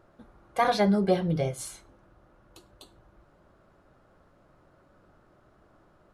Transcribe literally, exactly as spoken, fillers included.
Trajano Bermúdez.